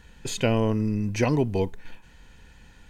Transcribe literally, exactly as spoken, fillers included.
Stone Jungle Book,